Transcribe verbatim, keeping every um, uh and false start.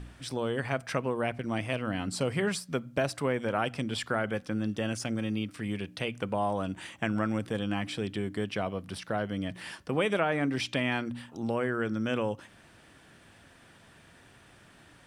lawyer have trouble wrapping my head around. So here's the best way that I can describe it, and then Dennis, I'm going to need for you to take the ball and, and run with it and actually do a good job of describing it. The way that I understand lawyer in the middle